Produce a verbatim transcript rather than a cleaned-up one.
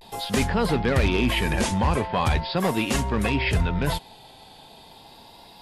because a variation has modified some of the information the missile